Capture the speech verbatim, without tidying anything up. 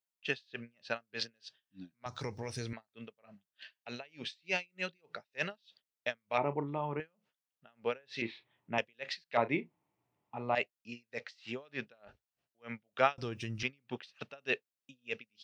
και σε, σε ένα business ναι. μακροπρόθεσμα το πράγμα. Αλλά η ουσία είναι ότι ο καθένας είναι πάρα πολύ ωραίο να μπορέσεις να επιλέξεις κάτι, αλλά η δεξιότητα που είναι που κάτω και εκείνη που εξαρτάται η επιτυχία